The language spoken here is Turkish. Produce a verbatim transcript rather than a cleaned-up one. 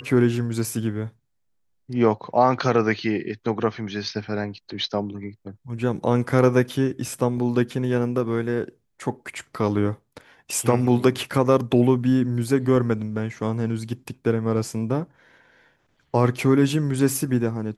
Arkeoloji müzesi gibi. Yok. Ankara'daki etnografi müzesine falan gittim. İstanbul'a gitmedim. Hocam Ankara'daki İstanbul'dakinin yanında böyle çok küçük kalıyor. Hmm. İstanbul'daki kadar dolu bir müze görmedim ben şu an henüz gittiklerim arasında. Arkeoloji müzesi bir de hani